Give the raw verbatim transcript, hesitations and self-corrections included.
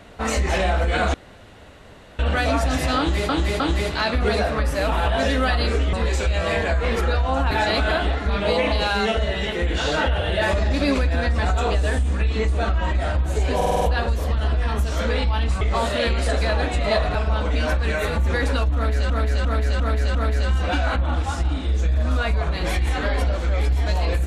Writing some songs. I've been writing for myself. We've been writing together because we all have Jacob. We've been, uh, we've been working very much together. That was one of the concepts we wanted all three of us together to get a one piece, but it's, it's a very slow process, process, process, process, process. Oh my goodness, it's a very slow process, but it's